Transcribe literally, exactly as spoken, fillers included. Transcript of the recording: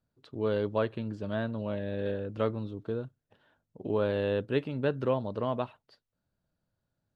وفايكنج زمان ودراجونز وكده. وبريكنج باد دراما دراما بحت.